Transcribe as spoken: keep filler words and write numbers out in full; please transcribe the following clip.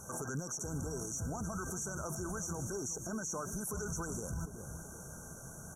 For the next ten days, one hundred percent of the original base M S R P for their trade-in.